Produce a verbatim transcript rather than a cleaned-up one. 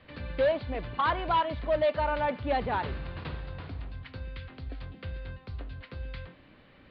देश में भारी बारिश को लेकर अलर्ट किया जारी।